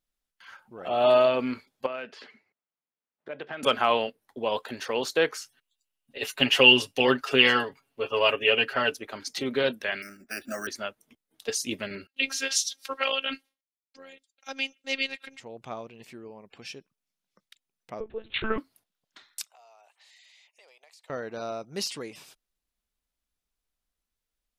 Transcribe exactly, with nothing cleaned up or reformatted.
Right. Um, but that depends on how well Control sticks. If Control's board clear with a lot of the other cards becomes too good, then there's no reason that this even exists for Paladin. Right. I mean, maybe the Control Paladin if you really want to push it. Probably true. Uh, anyway, next card, uh, Mistwraith.